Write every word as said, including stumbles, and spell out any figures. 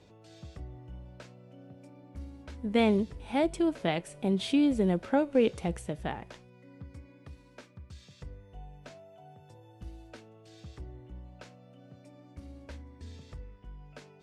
Then, head to Effects and choose an appropriate text effect.